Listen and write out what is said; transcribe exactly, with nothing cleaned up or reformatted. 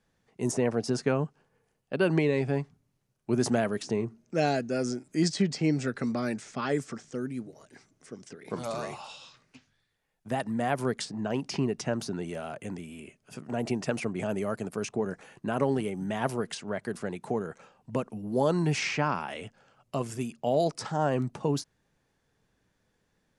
in San Francisco. That doesn't mean anything with this Mavericks team. Nah, it doesn't. These two teams are combined five for thirty-one from three. From oh. three. That Mavericks nineteen attempts in the uh, in the nineteen attempts from behind the arc in the first quarter, not only a Mavericks record for any quarter, but one shy of the all-time post